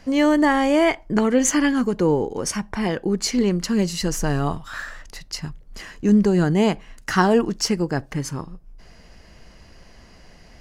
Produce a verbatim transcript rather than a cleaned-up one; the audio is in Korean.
니오나의 너를 사랑하고도 사팔오칠 님 청해 주셨어요. 아, 좋죠. 윤도현의 가을 우체국 앞에서